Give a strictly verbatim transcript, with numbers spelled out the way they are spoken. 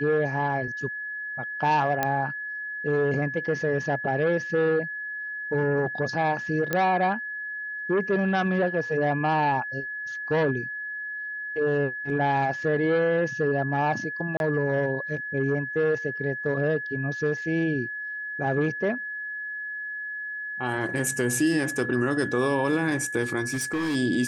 vieja, el chupacabra, eh, gente que se desaparece o cosas así raras. Y tiene una amiga que se llama eh, Scully. Eh, la serie se llamaba así como Los Expedientes Secretos X. No sé si la viste. Ah, este, sí, este, primero que todo, hola, este, Francisco, y, y